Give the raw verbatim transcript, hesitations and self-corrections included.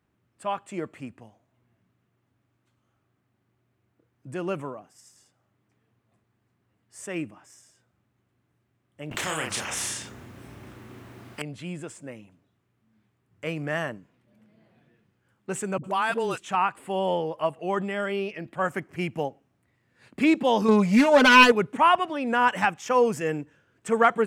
Talk to your people. Deliver us. Save us. Encourage us. In Jesus' name, amen. Listen, the Bible is chock full of ordinary and perfect people. People who you and I would probably not have chosen to represent